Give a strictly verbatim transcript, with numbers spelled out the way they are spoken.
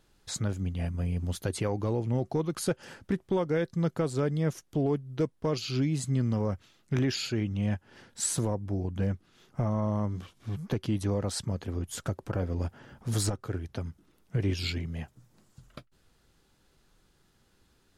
Вменяемая ему статья Уголовного кодекса предполагает наказание вплоть до пожизненного лишения свободы. А, такие дела рассматриваются, как правило, в закрытом режиме.